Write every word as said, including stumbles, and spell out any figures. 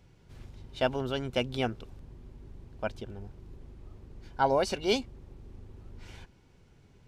Сейчас будем звонить агенту квартирному. Алло, Сергей?